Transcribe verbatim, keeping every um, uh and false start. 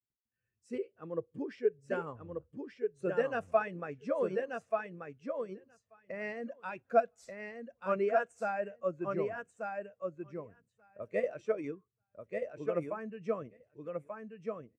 See, I'm going to push it down. See, I'm going to push it so down. So then I find my joint. So then I find my joint, and I cut and on I the cut outside of the on joint. On the outside of the joint. Okay, I'll show you. Okay, I'll We're show gonna you. We're going to find the joint. We're going to find the joint.